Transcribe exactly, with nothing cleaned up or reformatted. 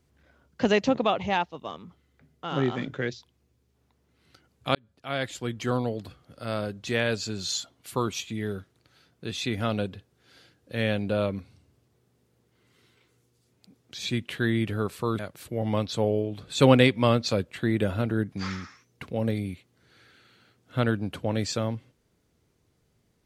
because I took about half of them. Uh, what do you think, Chris? I I actually journaled uh, Jazz's first year that she hunted, and um, she treed her first at four months old. So in eight months, I treed one hundred twenty, one hundred twenty some.